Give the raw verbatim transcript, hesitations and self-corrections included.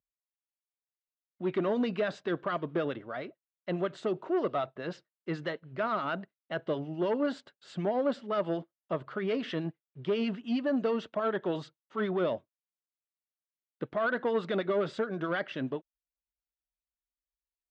We can only guess their probability, right? And what's so cool about this is that God, at the lowest, smallest level of creation, gave even those particles free will. The particle is going to go a certain direction, but